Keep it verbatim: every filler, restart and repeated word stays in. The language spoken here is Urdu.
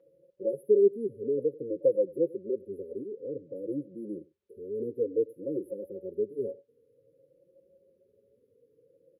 ریسٹورے کی ہمیں وقت متوجہ خدمت گزاری اور باریک بینی کھانے کے لطف میں اضافہ کر دیتی ہے۔